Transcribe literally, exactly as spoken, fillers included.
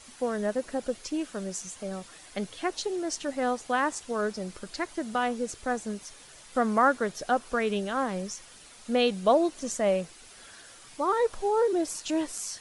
for another cup of tea for Missus Hale, and catching Mister Hale's last words and protected by his presence from Margaret's upbraiding eyes, made bold to say, "My poor mistress,